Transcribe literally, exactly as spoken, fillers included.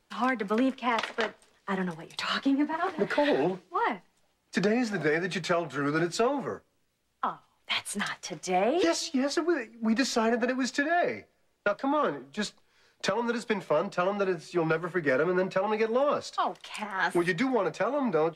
Hard to believe, Cass, but I don't know what you're talking about. Nicole. What? Today is the day that you tell Drew that it's over. Oh, that's not today. Yes, yes, we, we decided that it was today. Now, come on, just tell him that it's been fun, tell him that it's, you'll never forget him, and then tell him to get lost. Oh, Cass. Well, you do want to tell him, don't you?